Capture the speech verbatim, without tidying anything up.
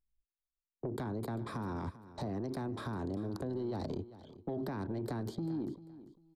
โอกาสในการผ่าแผลในการผ่าเนี่ยมันก็จะใหญ่โอกาสในการที่